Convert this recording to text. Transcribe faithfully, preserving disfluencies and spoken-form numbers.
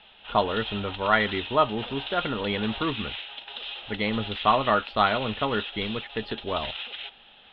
colors, and a variety of levels was definitely an improvement. The game has a solid art style and color scheme which fits it well.